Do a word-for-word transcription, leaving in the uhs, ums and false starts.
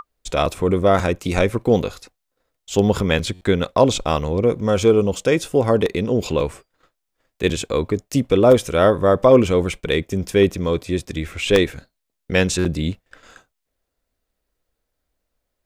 staat voor de waarheid die hij verkondigt. Sommige mensen kunnen alles aanhoren, maar zullen nog steeds volharden in ongeloof. Dit is ook het type luisteraar waar Paulus over spreekt in twee Timotheüs drie vers zeven. Mensen die,